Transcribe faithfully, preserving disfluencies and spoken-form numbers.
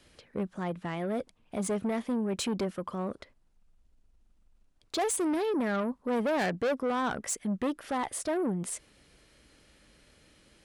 replied Violet, as if nothing were too difficult. Jess and I know where there are big logs and big flat stones.